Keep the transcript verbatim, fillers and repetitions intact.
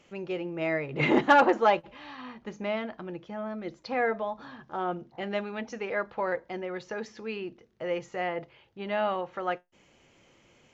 even getting married. I was like, this man, I'm going to kill him. It's terrible. Um, and then we went to the airport, and they were so sweet. They said, you know, for like